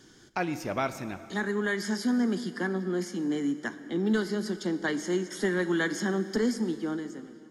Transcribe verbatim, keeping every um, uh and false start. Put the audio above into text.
Alicia Bárcena. La regularización de mexicanos no es inédita. En mil novecientos ochenta y seis se regularizaron tres millones de mexicanos.